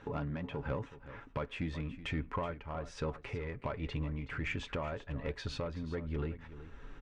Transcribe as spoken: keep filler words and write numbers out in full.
and mental health by choosing to prioritize self-care by eating a nutritious diet and exercising regularly,